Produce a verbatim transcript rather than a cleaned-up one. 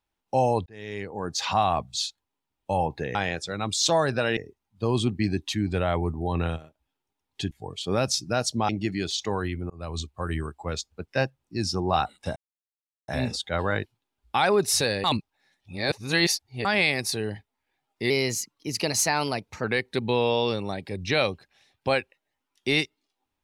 all day or it's Hobbs all day. My answer. And I'm sorry that I, those would be the two that I would want to, to for. So that's, that's my, I can give you a story, even though that was a part of your request, but that is a lot to ask. Mm. All right. I would say, um, yeah, my answer is, is going to sound like predictable and like a joke, but it,